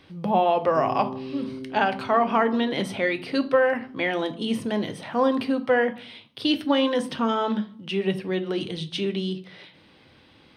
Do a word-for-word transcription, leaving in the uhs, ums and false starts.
Barbara. Uh, Carl Hardman is Harry Cooper. Marilyn Eastman is Helen Cooper. Keith Wayne is Tom. Judith Ridley is Judy.